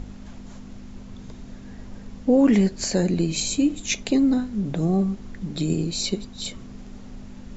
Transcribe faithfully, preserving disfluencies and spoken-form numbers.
улица лисичкина дом десять